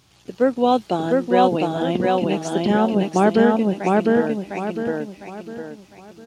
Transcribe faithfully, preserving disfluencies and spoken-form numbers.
The Burgwaldbahn railway line connects the town with Marburg and Marburg and Frankenberg.